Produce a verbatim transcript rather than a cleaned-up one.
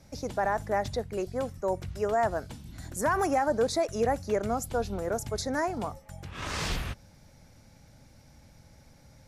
Хіт-парад кращих кліпів топ одинадцять. З вами я, ведуча Іра Кірнос, тож ми розпочинаємо.